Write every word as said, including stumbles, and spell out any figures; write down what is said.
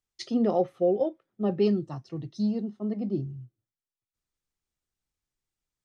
skynde al folop nei binnen ta troch de kieren fan de gerdinen.